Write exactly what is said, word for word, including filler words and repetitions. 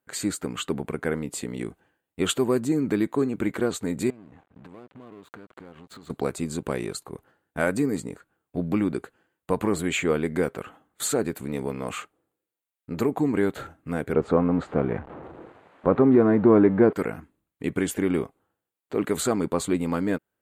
таксистом, чтобы прокормить семью, и что в один далеко не прекрасный день два отморозка откажутся заплатить за поездку, а один из них, ублюдок по прозвищу Аллигатор, всадит в него нож. Друг умрет на операционном столе. Потом я найду Аллигатора и пристрелю. Только в самый последний момент,